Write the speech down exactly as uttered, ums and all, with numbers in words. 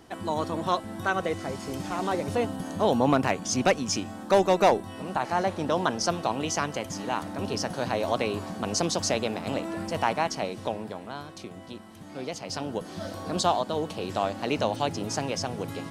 羅同學帶我哋提前探下營先。好，冇問題，事不宜遲 ，Go Go Go！ 咁大家咧見到文心講呢三隻字啦，咁其實佢係我哋文心宿舍嘅名嚟嘅，即係大家一齊共融啦、團結去一齊生活。咁所以我都好期待喺呢度開展新嘅生活嘅。